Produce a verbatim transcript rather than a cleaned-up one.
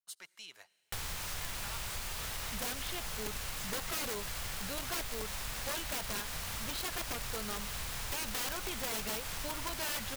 prospettive. Jamshedpur, Bokaro, Durgapur, Kolkata, Visakhapatnam এই বারোটি জায়গায় পূর্বদয়ার